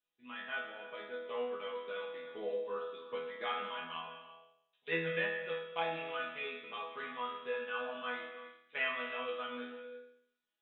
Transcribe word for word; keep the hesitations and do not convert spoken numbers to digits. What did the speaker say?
in my head, well, if I just overdose, that'll be cool, versus putting a gun in my mouth. In the midst of fighting my case, about three months in, now all my family knows I'm